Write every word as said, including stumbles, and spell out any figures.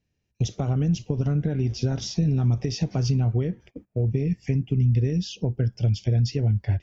Els pagaments podran realitzar-se en la mateixa pàgina web o bé fent un ingrés o per transferència bancària.